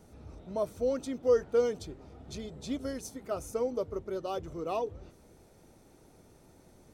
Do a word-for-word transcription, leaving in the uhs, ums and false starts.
uma fonte importante de diversificação da propriedade rural.